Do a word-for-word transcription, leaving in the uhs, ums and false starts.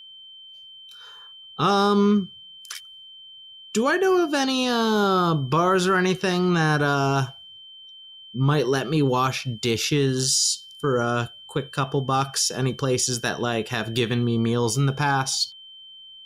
Um, do I know of any uh, bars or anything that uh, might let me wash dishes for a quick couple bucks? Any places that like have given me meals in the past?